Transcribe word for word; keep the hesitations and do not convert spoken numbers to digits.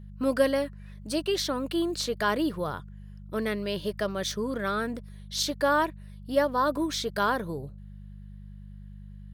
मुग़ल, जेके शौक़ीन शिकारी हुआ, उन्हनि में हिक मशहूरु रांदि शिकारु या वाघु शिकारु हो।